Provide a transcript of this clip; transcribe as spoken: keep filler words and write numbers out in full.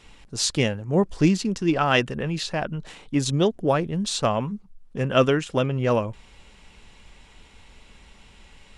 The skin, more pleasing to the eye than any satin, is milk white in some, in others lemon yellow.